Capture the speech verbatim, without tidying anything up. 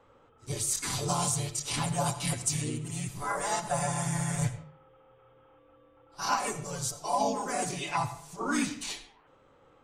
This closet cannot contain me forever. I was already a freak.